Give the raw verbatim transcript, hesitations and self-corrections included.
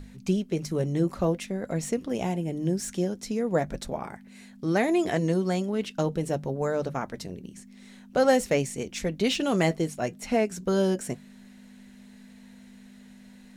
deep into a new culture, or simply adding a new skill to your repertoire. Learning a new language opens up a world of opportunities. But let's face it, traditional methods like textbooks and